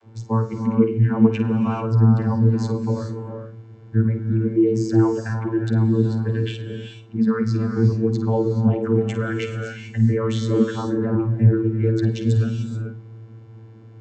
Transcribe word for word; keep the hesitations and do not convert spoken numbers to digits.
Smartphone, how much of the file has been downloaded so far. There may even be a sound after the download is finished. These are examples of what's called micro-interactions, and they are so common that we barely pay attention to them.